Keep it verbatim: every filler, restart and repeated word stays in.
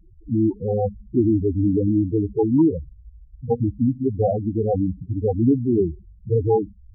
и периоды движения были полмира. В этом смысле, да, гидравлика, когда в любой, даже